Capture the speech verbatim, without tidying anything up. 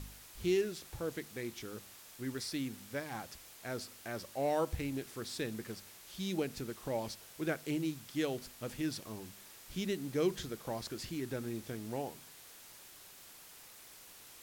his perfect nature. We receive that as, as our payment for sin because he went to the cross without any guilt of his own. He didn't go to the cross because he had done anything wrong.